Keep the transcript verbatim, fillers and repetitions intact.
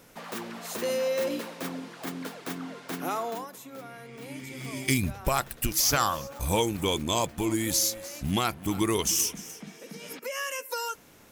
Impacto Sound, Rondonópolis, Mato Grosso.